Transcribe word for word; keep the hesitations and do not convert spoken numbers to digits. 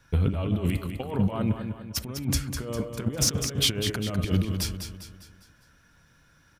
la Ludovic Orban, spunând că trebuia să plece când a pierdut